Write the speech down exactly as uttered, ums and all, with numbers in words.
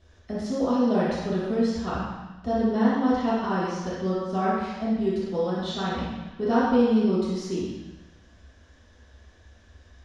And so I learnt for the first time that a man might have eyes that looked dark and beautiful and shining, without being able to see.